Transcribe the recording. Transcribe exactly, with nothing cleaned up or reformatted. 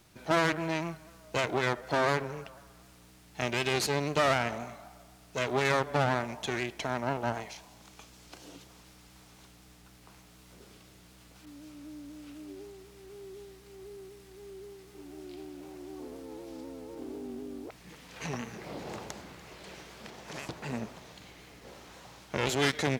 pardoning that we are pardoned, and it is in dying that we are born to eternal life. As we conclude